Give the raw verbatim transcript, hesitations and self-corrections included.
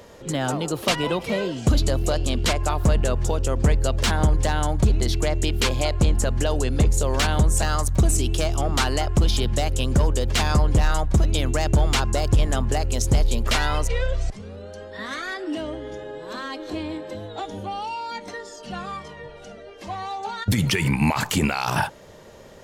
Now, nigga, fuck it, okay. Push the fucking pack off of the porch or break a pound down. Get the scrap if it happen to blow, it makes a round sounds. Pussy cat on my lap, push it back and go to town down. Putting rap on my back and I'm black and snatching crowns. I know I can't afford to stop. D J Máquina.